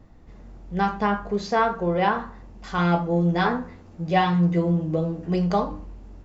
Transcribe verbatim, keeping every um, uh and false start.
Nanakusa Gayu Papadum Jajangmyeon